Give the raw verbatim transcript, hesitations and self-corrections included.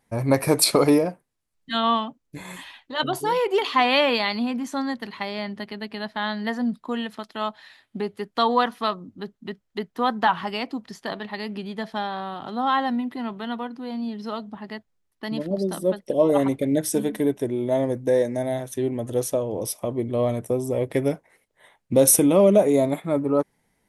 نكت شوية. اه. لا بس هي دي الحياة، يعني هي دي سنة الحياة، انت كده كده فعلا لازم كل فترة بتتطور، فبتودع حاجات وبتستقبل حاجات جديدة، فالله أعلم يمكن ربنا برضو يعني يرزقك بحاجات تانية في ما المستقبل بالظبط اه، يعني تفرحك. كان نفس فكرة اللي أنا متضايق إن أنا هسيب المدرسة وأصحابي اللي هو هنتوزع وكده. بس اللي هو لأ، يعني احنا دلوقتي